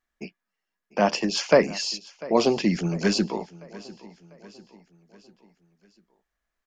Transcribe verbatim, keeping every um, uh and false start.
that his face wasn't even visible.